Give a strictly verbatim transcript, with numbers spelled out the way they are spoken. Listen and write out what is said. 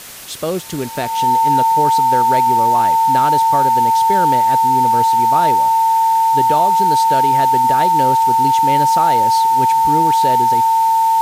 exposed to infection in the course of their regular life, not as part of an experiment at the University of Iowa. The dogs in the study had been diagnosed with leishmaniasis, which Brewer said is a